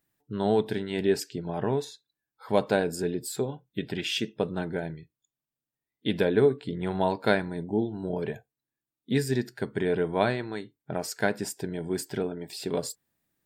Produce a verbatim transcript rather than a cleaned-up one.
но утренний резкий мороз хватает за лицо и трещит под ногами. И далекий неумолкаемый гул моря, изредка прерываемый раскатистыми выстрелами в Севастополе.